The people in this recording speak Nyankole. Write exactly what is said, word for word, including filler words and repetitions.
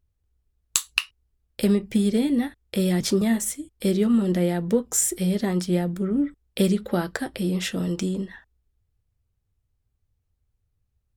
Emipiira ena eya kinyaatsi eri omunda ya box ey'erangi ya bururu erikwaka ey'enshonda ina.